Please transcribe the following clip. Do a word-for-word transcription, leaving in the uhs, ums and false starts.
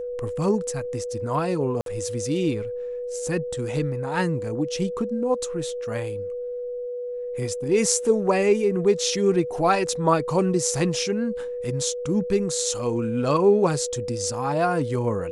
provoked at this denial of his vizier, said to him in anger which he could not restrain, "Is this the way in which you requite my condescension, in stooping so low as to desire your